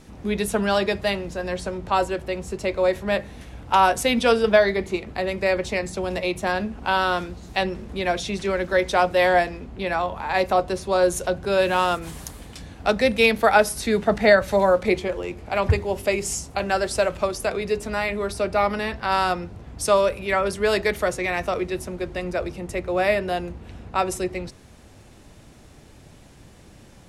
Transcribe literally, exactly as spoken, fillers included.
we did some really good things, and there's some positive things to take away from it. Uh, Saint Joe's is a very good team. I think they have a chance to win the A ten. Um, and, you know, she's doing a great job there. And, you know, I thought this was a good um, a good game for us to prepare for Patriot League. I don't think we'll face another set of posts that we did tonight who are so dominant. Um, so, you know, it was really good for us. Again, I thought we did some good things that we can take away. And then, obviously, things